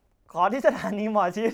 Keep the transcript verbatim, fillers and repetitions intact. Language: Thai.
ขอที่สถานีหมอชิด